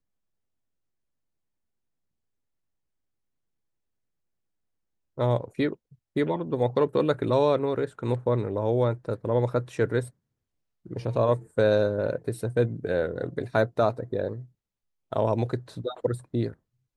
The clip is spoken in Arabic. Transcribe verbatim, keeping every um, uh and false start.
اه، في في برضه مقولة بتقول لك اللي هو نو ريسك نو فن، اللي هو انت طالما ما خدتش الريسك مش هتعرف آه، تستفاد آه، بالحياة بتاعتك يعني، او ممكن تضيع فرص كتير.